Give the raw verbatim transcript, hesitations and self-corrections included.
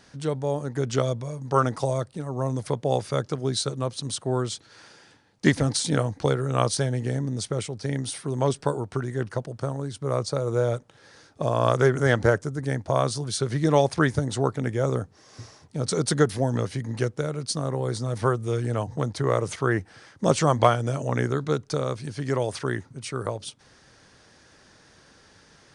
Good job, good job uh, burning clock, you know, running the football effectively, setting up some scores. Defense, you know, played an outstanding game, and the special teams, for the most part, were pretty good. Couple penalties, but outside of that, uh, they they impacted the game positively. So if you get all three things working together, you know, it's it's a good formula. If you can get that, it's not always. And I've heard the you know win two out of three. I'm not sure I'm buying that one either, but uh, if, if you get all three, it sure helps.